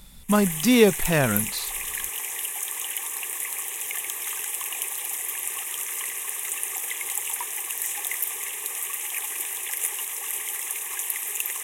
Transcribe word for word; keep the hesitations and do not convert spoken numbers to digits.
My dear parents,